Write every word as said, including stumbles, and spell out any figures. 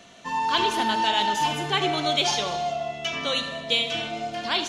神様からの授かり物でしょうと言って大